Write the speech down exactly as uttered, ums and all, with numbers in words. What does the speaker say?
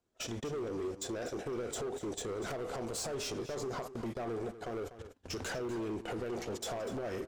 actually doing on the internet and who they're talking to and have a conversation. It doesn't have to be done in a kind of draconian parental type way.